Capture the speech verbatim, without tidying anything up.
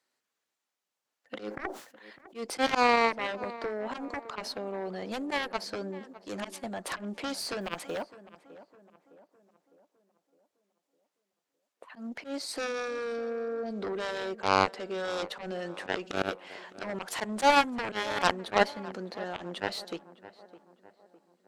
그리고 유재하 말고 또 한국 가수로는 옛날 가수이긴 하지만 장필순 아세요? 장필순 노래가 되게 저는 좋아. 이게 너무 막 잔잔한 노래 안 좋아하시는 분들 안 좋아할 수도 있,